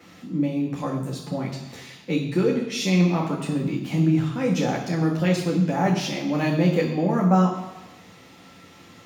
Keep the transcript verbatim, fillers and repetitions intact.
main part of this point. A good shame opportunity can be hijacked and replaced with bad shame when I make it more about